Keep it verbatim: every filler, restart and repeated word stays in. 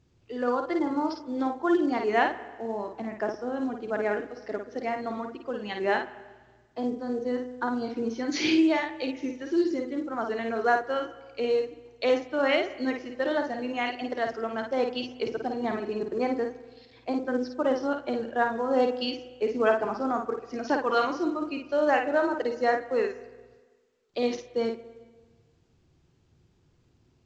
Luego tenemos no colinealidad, o en el caso de multivariable, pues creo que sería no multicolinealidad. Entonces, a mi definición sería, existe suficiente información en los datos, eh, esto es, no existe relación lineal entre las columnas de X, estas están linealmente independientes. Entonces, por eso el rango de X es igual a K más uno, porque si nos acordamos un poquito de álgebra matricial, pues, este,